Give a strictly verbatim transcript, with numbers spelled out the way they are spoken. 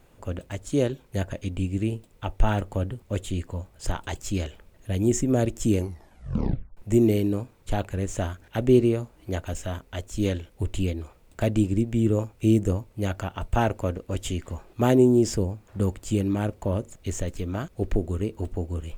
kod achiel nyaka e digri apar kod ochiko sa achiel. Ranyisi mar chieng' dhi neno chakre sa abiriyo nyaka sa achiel otieno, ka digri biro idho nyaka apar kod ochiko. Mani nyiso dok chien mar koth e sache ma opogore opogore.